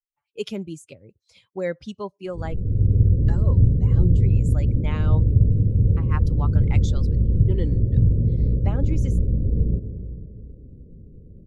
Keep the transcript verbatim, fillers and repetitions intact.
It can be scary where people feel like, oh, boundaries, like now I have to walk on eggshells with you. No, no, no, no, no. Boundaries is